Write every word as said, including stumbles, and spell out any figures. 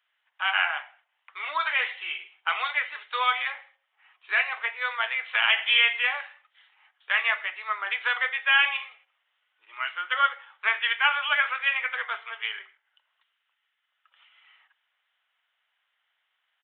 мудрости, о мудрости в Торе, всегда необходимо молиться о детях, всегда необходимо молиться о пропитании, молиться о здоровье. У нас девятнадцать благословений, которые постановили.